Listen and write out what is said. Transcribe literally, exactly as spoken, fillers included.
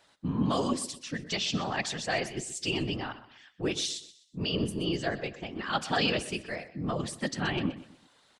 most traditional exercise is standing up, which means knees are a big thing. Now, I'll tell you a secret. Most of the time,